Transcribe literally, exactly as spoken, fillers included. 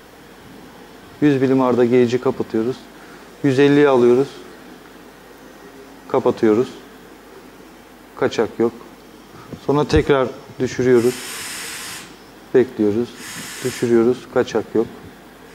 yüz milibarda gauge'i kapatıyoruz. yüz elliye alıyoruz. Kapatıyoruz. Kaçak yok. Sonra tekrar düşürüyoruz. Bekliyoruz. Düşürüyoruz. Kaçak yok.